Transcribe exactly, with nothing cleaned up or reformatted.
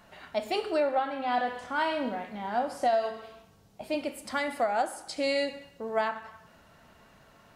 I think we're running out of time right now, so I think it's time for us to wrap